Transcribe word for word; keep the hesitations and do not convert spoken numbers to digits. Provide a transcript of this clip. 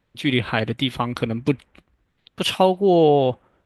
距离海的地方可能不不超过